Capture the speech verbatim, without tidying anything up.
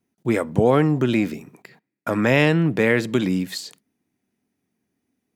We are born believing. A man bears beliefs.